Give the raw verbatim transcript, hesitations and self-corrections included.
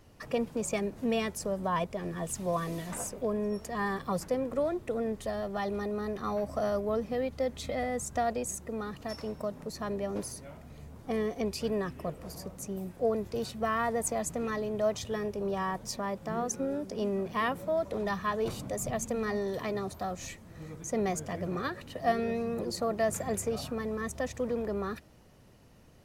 Kenntnis ja mehr zu erweitern als woanders. Und äh, aus dem Grund und äh, weil mein Mann auch äh, World Heritage äh, Studies gemacht hat in Cottbus, haben wir uns äh, entschieden, nach Cottbus zu ziehen. Und ich war das erste Mal in Deutschland im Jahr zweitausend in Erfurt und da habe ich das erste Mal ein Austauschsemester gemacht, ähm, so dass als ich mein Masterstudium gemacht